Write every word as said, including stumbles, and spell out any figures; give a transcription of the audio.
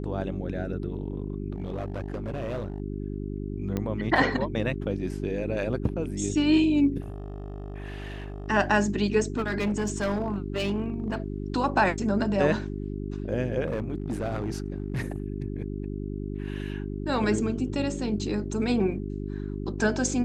toalha molhada do, do meu lado da cama era ela. Normalmente é o homem, né, que faz isso. Era ela que fazia. Sim. A- As brigas por organização vêm da tua parte, não da dela. É, é, é muito bizarro isso, cara. Não, mas muito interessante. Eu também, o tanto assim